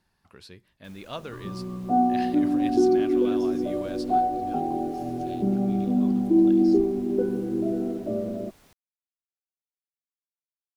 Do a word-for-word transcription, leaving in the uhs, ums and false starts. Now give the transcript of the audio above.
And the other is France's natural ally, the U S